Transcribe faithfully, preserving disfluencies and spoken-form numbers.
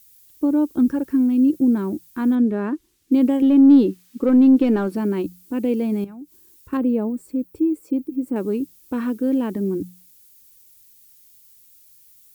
बरफ ओंखारखांनायनि उनाव आनन्दआ नेदारलेन्डनि ग्र'निंगेनआव जानाय बादायलायनायाव फारियाव सेथि सीड हिसाबै बाहागो लादोंमोन।